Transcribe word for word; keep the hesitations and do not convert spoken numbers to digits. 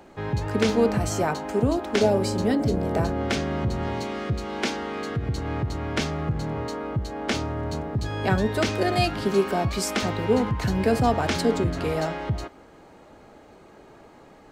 그리고 다시 앞으로 돌아오시면 됩니다. 양쪽 끈의 길이가 비슷하도록 당겨서 맞춰줄게요.